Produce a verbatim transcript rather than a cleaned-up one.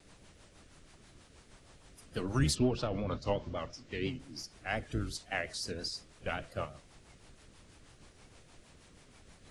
The resource I want to talk about today is actors access dot com.